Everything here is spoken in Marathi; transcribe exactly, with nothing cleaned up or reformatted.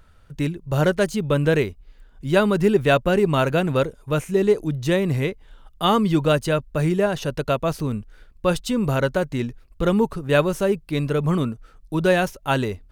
तील भारताची बंदरे यामधील व्यापारी मार्गांवर वसलेले उज्जैन हे आम युगाच्या पहिल्या शतकापासून पश्चिम भारतातील प्रमुख व्यावसायिक केंद्र म्हणून उदयास आले.